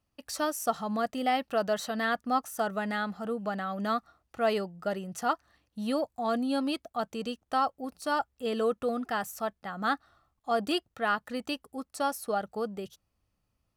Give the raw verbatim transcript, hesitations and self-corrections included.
प्रत्यक्ष सहमतिलाई प्रदर्शनात्मक सर्वनामहरू बनाउन प्रयोग गरिन्छ, यो अनियमित अतिरिक्त उच्च एलोटोनका सट्टामा अधिक प्राकृतिक उच्च स्वरको देखिन्छ।